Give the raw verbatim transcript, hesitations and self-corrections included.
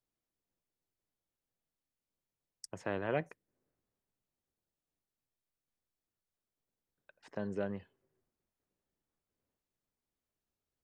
اسهلها لك. في تنزانيا.